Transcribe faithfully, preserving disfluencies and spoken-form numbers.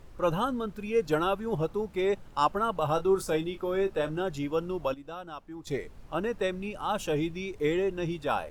પ્રધાનમંત્રીએ જણાવ્યું હતું કે આપણા બહાદુર સૈનિકોએ તેમના જીવનનું બલિદાન આપ્યું છે અને તેમની આ શહીદી એળે નહીં જાય.